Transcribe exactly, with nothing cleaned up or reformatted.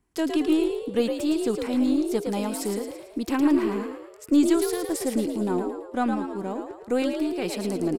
गिबि ब्रैथि जौथाइनि जोबनायावसो बिथांमोनहा स्निजौसो बोसोरनि उनाव ब्रह्मपुरआव रयेल्टी गायसनदोंमोन।